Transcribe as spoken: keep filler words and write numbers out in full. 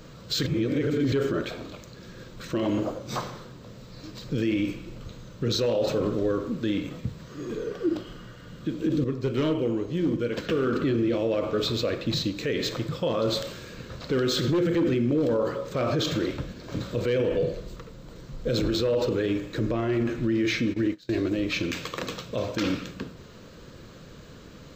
significantly different from the result or, or the, uh, the de novo review that occurred in the Alloc versus I T C case, because there is significantly more file history available as a result of a combined reissue re-examination of the